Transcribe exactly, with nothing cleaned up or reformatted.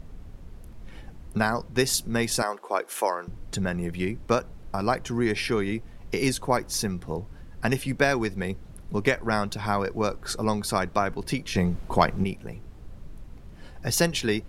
Now, this may sound quite foreign to many of you, but I'd like to reassure you it is quite simple, and if you bear with me, we'll get round to how it works alongside Bible teaching quite neatly. Essentially,